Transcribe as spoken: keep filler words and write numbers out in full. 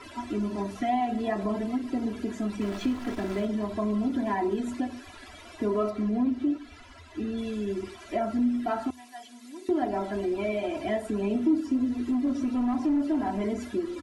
e não consegue, e aborda muito tema de ficção científica também, de uma forma muito realista, que eu gosto muito, e é um filme que passa uma mensagem muito legal também, é, é assim, é impossível, impossível não se emocionar vendo esse filme.